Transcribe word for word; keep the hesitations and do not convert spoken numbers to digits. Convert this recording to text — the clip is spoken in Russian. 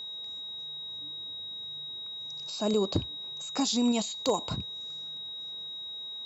салют скажи мне стоп